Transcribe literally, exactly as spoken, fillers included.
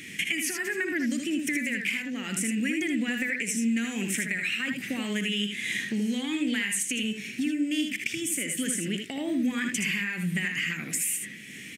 And so I remember looking through their catalogs, and Wind and Weather is known for their high-quality, long-lasting, unique pieces. Listen, we all want to have that house.